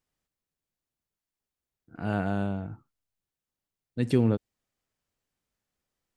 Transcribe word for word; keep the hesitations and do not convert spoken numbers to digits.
À, à, nói chung là